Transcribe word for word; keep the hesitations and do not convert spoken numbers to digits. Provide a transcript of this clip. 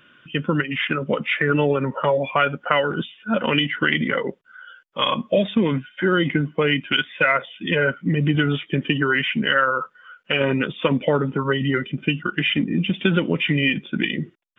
information of what channel and how high the power is set on each radio. Um, also a very good way to assess if maybe there's a configuration error and some part of the radio configuration it just isn't what you need it to be.